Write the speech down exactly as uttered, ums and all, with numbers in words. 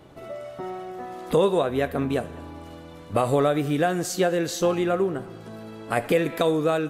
Todo había cambiado. Bajo la vigilancia del sol y la luna, aquel caudal